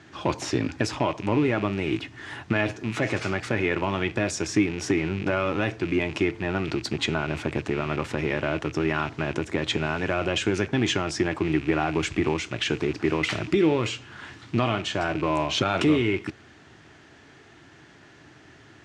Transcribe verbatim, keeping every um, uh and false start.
Hat szín. Ez hat. Valójában négy. Mert fekete meg fehér van, ami persze szín, szín, de a legtöbb ilyen képnél nem tudsz mit csinálni a feketével meg a fehérrel, tehát hogy átmenetet kell csinálni. Ráadásul ezek nem is olyan színek, hogy mondjuk világos piros, meg sötét piros, hanem piros, narancssárga, kék.